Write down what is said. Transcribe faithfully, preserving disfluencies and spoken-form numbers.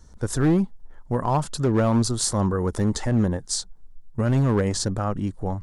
The three were off to the realms of slumber within ten minutes, running a race about equal.